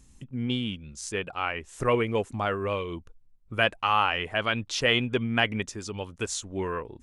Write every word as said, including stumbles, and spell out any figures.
"It means," said I, throwing off my robe, "that I have unchained the magnetism of this world.